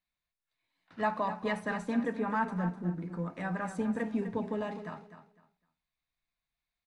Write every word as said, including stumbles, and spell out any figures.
La coppia sarà sempre più amata dal pubblico e avrà sempre più popolarità.